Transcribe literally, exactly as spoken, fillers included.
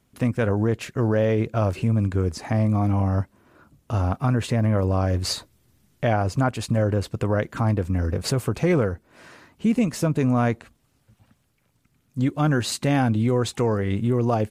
think that a rich array of human goods hang on our uh, understanding our lives as not just narratives, but the right kind of narrative. So for Taylor, he thinks something like, you understand your story, your life,